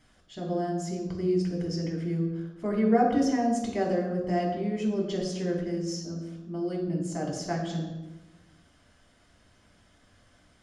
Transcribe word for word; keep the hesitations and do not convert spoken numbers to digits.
Chauvelin seemed pleased with his interview, for he rubbed his hands together with that usual gesture of his of malignant satisfaction.